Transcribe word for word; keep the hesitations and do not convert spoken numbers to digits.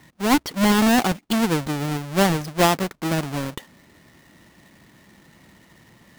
What manner of evildoer was Robert Bludward?